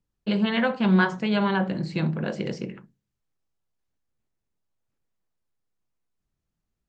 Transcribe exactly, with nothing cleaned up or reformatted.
El género que más te llama la atención, por así decirlo.